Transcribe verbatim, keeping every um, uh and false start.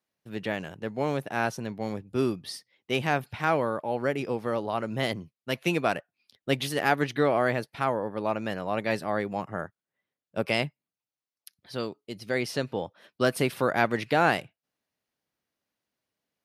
vagina. They're born with ass and they're born with boobs. They have power already over a lot of men. Like, think about it. Like, just an average girl already has power over a lot of men. A lot of guys already want her. Okay? So, it's very simple. Let's say for average guy,